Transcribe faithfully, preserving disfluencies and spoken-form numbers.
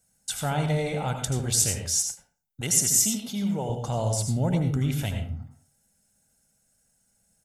It's Friday, October sixth. This is C Q Roll Call's morning briefing.